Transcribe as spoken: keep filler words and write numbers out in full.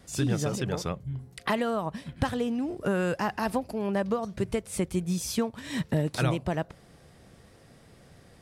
C'est bien ça, c'est bien ça. Alors, parlez-nous, euh, avant qu'on aborde peut-être cette édition euh, qui Alors, n'est pas là...